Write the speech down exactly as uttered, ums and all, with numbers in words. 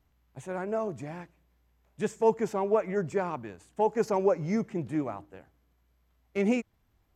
I said, I know, Jack. Just focus on what your job is. Focus on what you can do out there. And he